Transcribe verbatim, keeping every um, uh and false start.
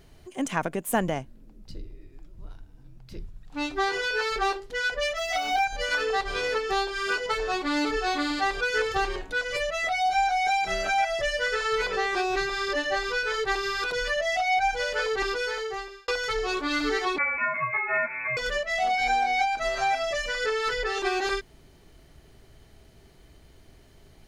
and have a good Sunday. Two, one, two.